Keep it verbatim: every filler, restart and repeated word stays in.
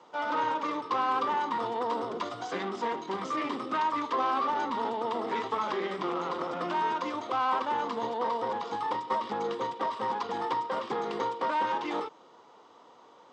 Ràdio Palamós, cent set punt cinc, Ràdio Palamós, F M, Ràdio Palamós.